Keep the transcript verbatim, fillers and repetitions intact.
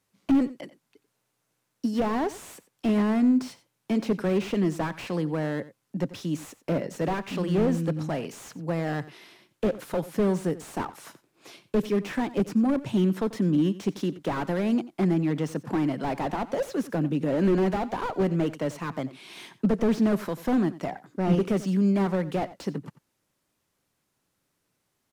And yes, and integration is actually where the peace is. It actually mm. is the place where it fulfills itself. If you're trying, it's more painful to me to keep gathering and then you're disappointed. Like, I thought this was going to be good and then I thought that would make this happen. But there's no fulfillment there, right? Because you never get to the